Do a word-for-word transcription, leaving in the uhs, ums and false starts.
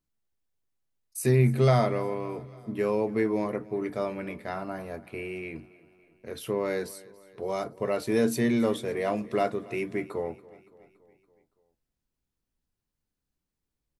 Sí, claro, yo vivo en República Dominicana y aquí eso es, por, por así decirlo, sería un plato típico.